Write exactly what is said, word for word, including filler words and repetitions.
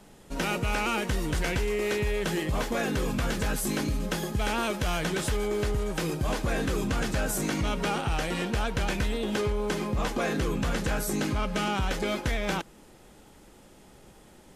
bàbá àdùnṣàrẹ́ ọpẹ́ ló máa já sí. bàbá Yusufu ọpẹ́ ló máa já sí. bàbá àìlága níyó ọpẹ́ ló máa já sí. bàbá àjọkẹ́